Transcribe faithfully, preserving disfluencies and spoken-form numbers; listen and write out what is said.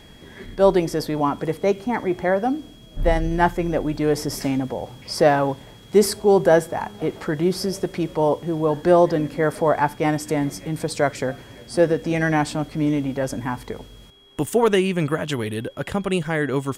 buildings as we want, but if they can't repair them, then nothing that we do is sustainable. So this school does that. It produces the people who will build and care for Afghanistan's infrastructure so that the international community doesn't have to. Before they even graduated, a company hired over